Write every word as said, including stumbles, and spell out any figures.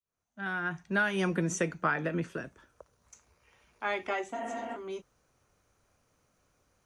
Uh, now I am going to say goodbye. Let me flip. All right, guys, that's it for me.